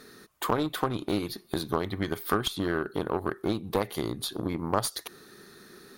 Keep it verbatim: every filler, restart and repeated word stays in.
twenty twenty-eight is going to be the first year in over eight decades we must